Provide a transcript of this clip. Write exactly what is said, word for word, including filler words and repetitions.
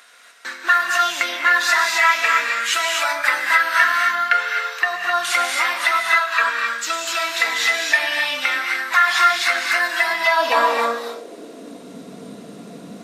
忙前一忙小家呀，水温刚刚好，泼泼水来做泡泡，今天真是美妙，大山上很多牛羊。